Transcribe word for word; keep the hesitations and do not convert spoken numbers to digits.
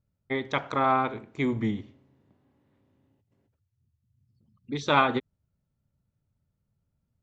Kayak cakra Kyuubi. Bisa.